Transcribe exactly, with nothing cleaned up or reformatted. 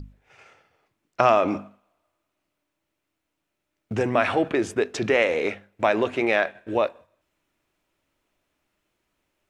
um, then my hope is that today, by looking at what